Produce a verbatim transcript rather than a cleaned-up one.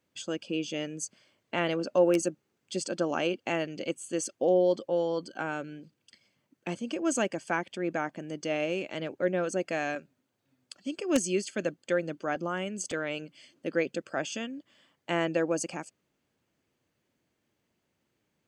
special occasions, and it was always a just a delight. And it's this old, old, um, I think it was like a factory back in the day, and it, or no, it was like a, I think it was used for the, during the bread lines during the Great Depression, and there was a cafe